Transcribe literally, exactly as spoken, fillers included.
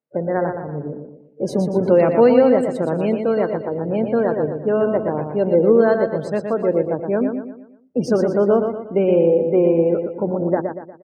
atender a la familia. Es un punto de apoyo, de asesoramiento, de acompañamiento, de atención, de aclaración de dudas, de consejos, de orientación y sobre todo de, de comunidad.